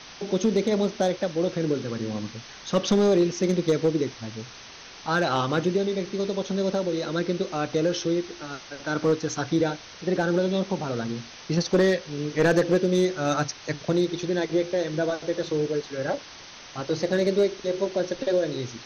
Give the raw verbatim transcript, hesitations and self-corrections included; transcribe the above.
প্রচুর দেখে এবং তার একটা বড় ফ্যান বলতে পারি ও আমাকে। সবসময় ও রিলসে কিন্তু কে পপই দেখতে থাকে। আর আমার যদি আমি ব্যক্তিগত পছন্দের কথা বলি, আমার কিন্তু টেলর সুইফট, তারপর হচ্ছে সাফিরা, এদের গানগুলো কিন্তু আমার খুব ভালো লাগে। বিশেষ করে এরা দেখবে তুমি আজ এখনই কিছুদিন আগে একটা আহমেদাবাদে একটা শো করেছিল এরা, তো সেখানে কিন্তু কে পপ কালচারটা ওরা নিয়ে এসেছে।